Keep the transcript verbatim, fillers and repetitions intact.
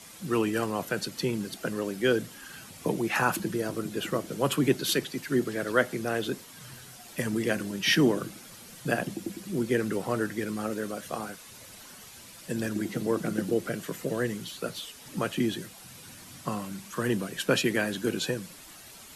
really young offensive team that's been really good, but we have to be able to disrupt them. Once we get to sixty-three, we got to recognize it, and we got to ensure that we get them to one hundred to get them out of there by five. And then we can work on their bullpen for four innings. That's much easier um, for anybody, especially a guy as good as him.